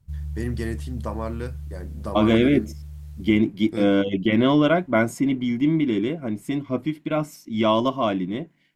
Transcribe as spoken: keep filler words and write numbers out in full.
Benim genetiğim damarlı. Yani Aga damarlı evet. benim. Gen- ge- Hı. e, genel olarak ben seni bildim bileli hani senin hafif biraz yağlı halini